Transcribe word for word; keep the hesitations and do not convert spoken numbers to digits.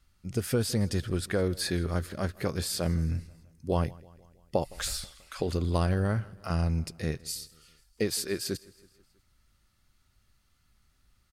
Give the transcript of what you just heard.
the first thing I did was go to, I've I've got this um, white box called a Lyra, and it's it's it's a